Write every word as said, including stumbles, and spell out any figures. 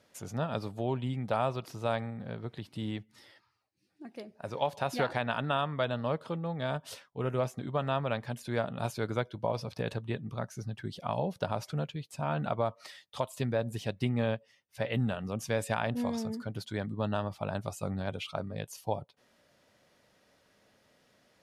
Ne? Also wo liegen da sozusagen äh, wirklich die, okay. Also oft hast ja. du ja keine Annahmen bei einer Neugründung, ja, oder du hast eine Übernahme, dann kannst du ja, hast du ja gesagt, du baust auf der etablierten Praxis natürlich auf, da hast du natürlich Zahlen, aber trotzdem werden sich ja Dinge verändern, sonst wäre es ja einfach, mhm. sonst könntest du ja im Übernahmefall einfach sagen, naja, das schreiben wir jetzt fort.